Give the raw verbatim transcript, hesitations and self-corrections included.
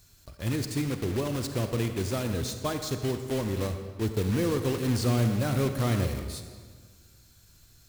and his team at the Wellness Company designed their spike support formula with the miracle enzyme nattokinase.